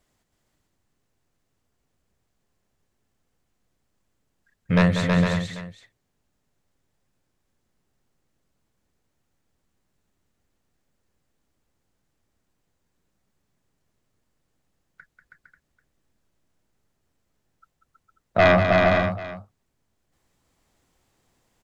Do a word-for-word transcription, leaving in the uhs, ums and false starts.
ماشي ماشي. اه اه.